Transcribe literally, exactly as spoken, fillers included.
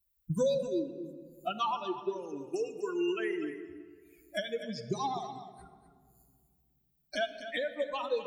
grove, an olive grove overlaid, and it was dark. And everybody